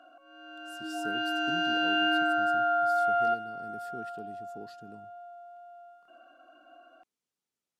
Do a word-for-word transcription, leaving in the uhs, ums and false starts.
Sich selbst in die Augen zu fassen, ist für Helena eine fürchterliche Vorstellung.